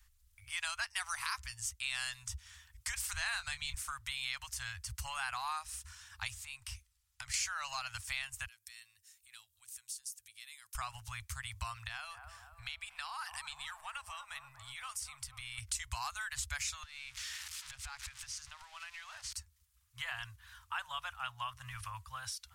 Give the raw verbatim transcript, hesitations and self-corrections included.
you know, that never happens, and good for them, I mean, for being able to, to pull that off. I think, I'm sure a lot of the fans that have been, you know, with them since the beginning are probably pretty bummed out. Maybe not. I mean, you're one of them, and you don't seem to be too bothered, especially the fact that this is number one on your list. Yeah, and I love it. I love the new vocalist.